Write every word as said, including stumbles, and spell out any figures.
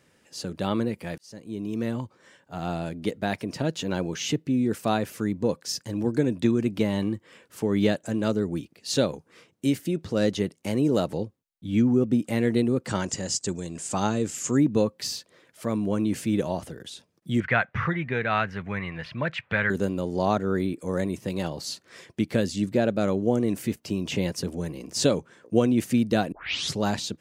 So, Dominic, I've sent you an email. Uh, get back in touch, and I will ship you your five free books. And we're going to do it again for yet another week. So, if you pledge at any level, you will be entered into a contest to win five free books from One You Feed authors. You've got pretty good odds of winning this, much better than the lottery or anything else, because you've got about a one in fifteen chance of winning. So, one you feed dot slash